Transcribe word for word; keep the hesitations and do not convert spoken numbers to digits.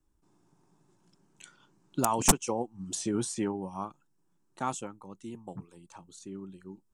鬧出咗唔少笑話，加上嗰啲無厘頭笑料